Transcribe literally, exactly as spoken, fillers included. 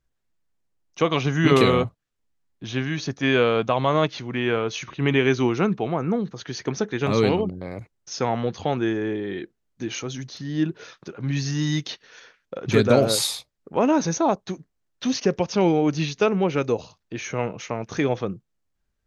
Tu vois, quand j'ai vu, Ok, euh, ouais. j'ai vu c'était euh, Darmanin qui voulait euh, supprimer les réseaux aux jeunes, pour moi non, parce que c'est comme ça que les jeunes Ah sont oui, non, heureux. mais C'est en montrant des des choses utiles, de la musique, euh, tu vois, des de la... danses. Voilà, c'est ça. Tout tout ce qui appartient au, au digital, moi j'adore et je suis un, je suis un très grand fan.